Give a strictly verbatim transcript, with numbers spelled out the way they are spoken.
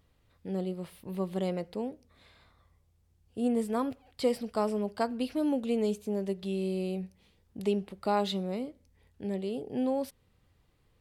нали, във, във времето. И не знам, честно казано, как бихме могли наистина да ги да им покажеме, нали, но